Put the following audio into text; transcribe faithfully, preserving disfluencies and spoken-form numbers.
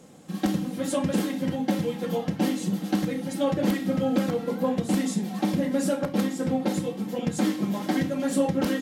Som bestikker boken, moeite op vision. Ik ben snart en vrienden, boeren op een composition. Geef mezelf een prijs en boeken stoppen van mijn schiepen. Maar ik weet dat mensen op een